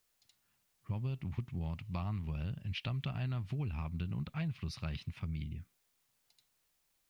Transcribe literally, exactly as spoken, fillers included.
Robert Woodward Barnwell entstammte einer wohlhabenden und einflussreichen Familie.